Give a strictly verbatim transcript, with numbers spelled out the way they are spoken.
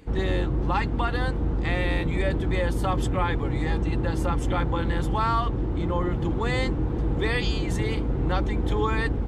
the like button, and you have to be a subscriber. You have to hit that subscribe button as well in order to win. Very easy, nothing to it.